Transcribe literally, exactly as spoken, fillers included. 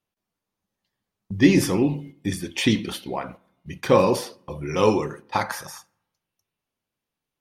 Diesel is the cheapest one because of lower taxes.